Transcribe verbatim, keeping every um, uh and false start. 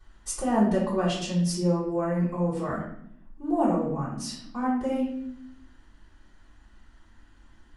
Stand the questions you're worrying over. Moral ones, aren't they?